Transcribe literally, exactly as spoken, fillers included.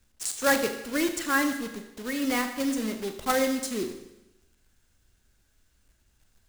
Strike it three times with the three napkins and it will part in two.